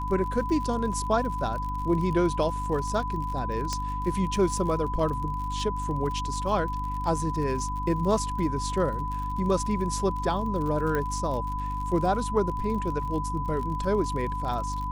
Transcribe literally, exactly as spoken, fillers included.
But it could be done in spite of that, when he dozed off for a second, that is, if you chose some other part of the ship from which to start. As it is, it must be the stern. You must even slip down the rudder itself, for that is where the painter that holds the boat in tow is made fast.